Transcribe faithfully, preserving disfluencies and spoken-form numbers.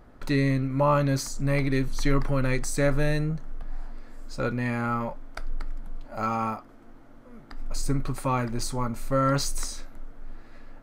then minus negative zero point eight seven. So now uh, simplify this one first.